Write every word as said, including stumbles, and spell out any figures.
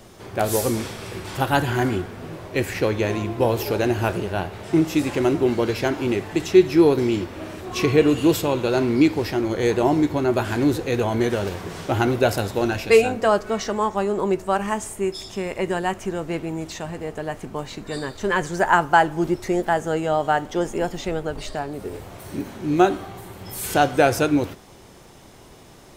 در واقع فقط همین افشاگری، باز شدن حقیقت. اون چیزی که من دنبالشم اینه به چه جرمی چهل و دو سال دادن میکشن و اعدام میکنن و هنوز ادامه داره و هنوز دست از پا نشستن. به این دادگاه شما آقایون امیدوار هستید که عدالتی رو ببینید، شاهد عدالتی باشید یا نه؟ چون از روز اول بودید تو این قضایا و جزئیاتش یه مقدار بیشتر میدونید. من صد درصد مطمئنم